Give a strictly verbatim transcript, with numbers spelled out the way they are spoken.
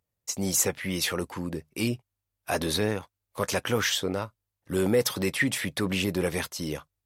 Smith s'appuyait sur le coude et, à deux heures, quand la cloche sonna, le maître d'études fut obligé de l'avertir.